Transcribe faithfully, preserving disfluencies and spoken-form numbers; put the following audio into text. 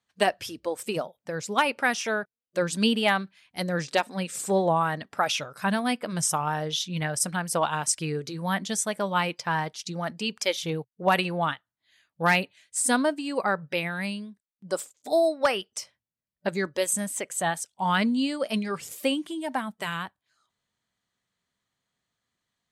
that people feel. There's light pressure, there's medium, and there's definitely full-on pressure, kind of like a massage. You know, sometimes they'll ask you, do you want just like a light touch? Do you want deep tissue? What do you want? Right? Some of you are bearing the full weight of your business success on you, and you're thinking about that